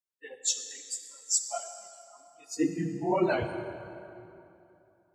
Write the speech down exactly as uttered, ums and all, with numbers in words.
der zunächst als weiblich angesehen wurde.